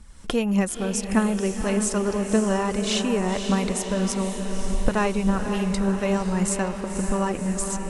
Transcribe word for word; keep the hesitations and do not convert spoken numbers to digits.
The king has most kindly placed a little villa at Ischia at my disposal, but I do not mean to avail myself of the politeness.